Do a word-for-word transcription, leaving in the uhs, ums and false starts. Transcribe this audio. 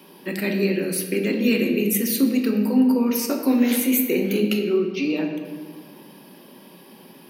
La carriera ospedaliera vinse subito un concorso come assistente in chirurgia.